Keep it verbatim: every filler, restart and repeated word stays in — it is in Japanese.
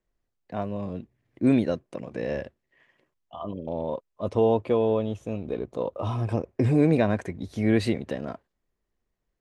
あの、海だったので、あの、まあ東京に住んでると、あ、なんか、海がなくて息苦しいみたいな